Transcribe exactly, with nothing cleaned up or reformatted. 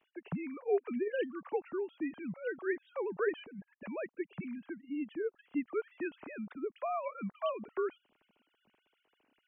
The king opened the agricultural season by a great celebration, and like the kings of Egypt, he put his hand to the plow and plowed first.